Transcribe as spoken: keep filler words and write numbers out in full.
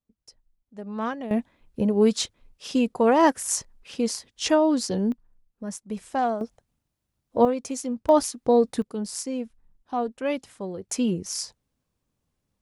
The manner in which he corrects his chosen must be felt, or it is impossible to conceive how dreadful it is.